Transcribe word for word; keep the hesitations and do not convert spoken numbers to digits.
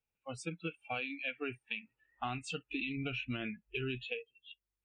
for simplifying everything," answered the Englishman, irritated.